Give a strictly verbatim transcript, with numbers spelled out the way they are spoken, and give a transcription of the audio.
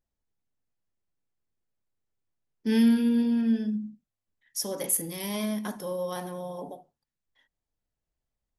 うーん。そうですね。あと、あの、